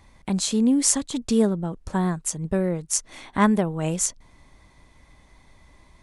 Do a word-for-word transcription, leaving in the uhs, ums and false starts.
and she knew such a deal about plants and birds and their ways.